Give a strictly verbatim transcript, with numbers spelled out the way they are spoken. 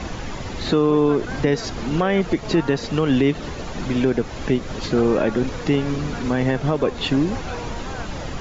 So there's my picture, there's no lift below the pig, so I don't think might have. How about you?